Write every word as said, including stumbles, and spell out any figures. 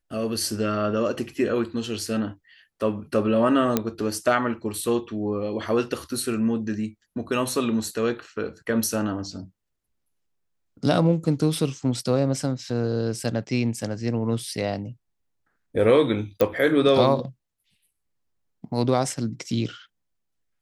اه بس ده ده وقت كتير قوي، اتناشر سنة. طب طب لو انا كنت بستعمل كورسات و- وحاولت اختصر المدة دي، ممكن اوصل لمستواك في, في كام سنة مثلا؟ لا، ممكن توصل في مستوى مثلا في سنتين سنتين ونص يعني. يا راجل طب حلو ده والله. اه، موضوع اسهل بكتير.